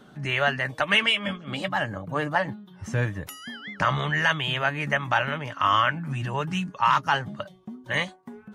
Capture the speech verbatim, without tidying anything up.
දේවල් දැන් තමයි මේ මේ බලනවා. කොහෙද බලන්නේ? සර්ජ්. තමුන්ලා මේ වගේ දැන් බලන මේ ආණ්ඩු විරෝධී ආකල්ප නේ